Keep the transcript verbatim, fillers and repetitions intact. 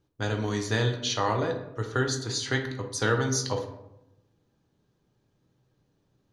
Mademoiselle Charlotte prefers the strict observance of